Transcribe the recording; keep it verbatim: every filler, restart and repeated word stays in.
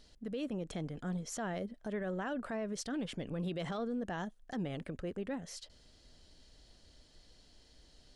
The bathing attendant on his side uttered a loud cry of astonishment when he beheld in the bath a man completely dressed.